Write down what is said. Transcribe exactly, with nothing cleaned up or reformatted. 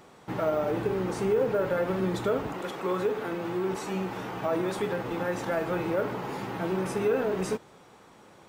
Uh, you can see here the driver is installed. Just close it and you will see a U S B device driver here. As you can see here, this is